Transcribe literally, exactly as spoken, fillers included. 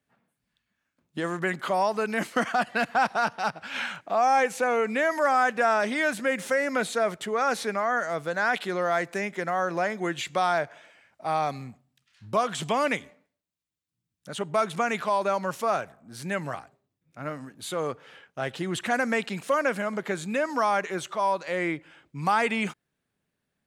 You ever been called a Nimrod? All right, so Nimrod, uh, he is made famous of, to us in our uh, vernacular, I think, in our language by um, Bugs Bunny. That's what Bugs Bunny called Elmer Fudd, is Nimrod. I don't, so, like, he was kind of making fun of him because Nimrod is called a mighty